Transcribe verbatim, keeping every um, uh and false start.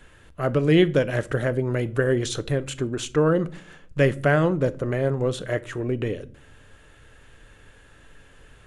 I believe that after having made various attempts to restore him, they found that the man was actually dead.